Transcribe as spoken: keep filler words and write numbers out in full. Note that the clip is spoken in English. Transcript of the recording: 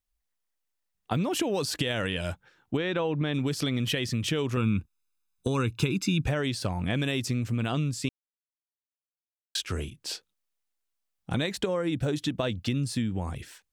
I'm not sure what's scarier, weird old men whistling and chasing children, or a Katy Perry song emanating from an unseen street. Our next story posted by Ginsu Wife.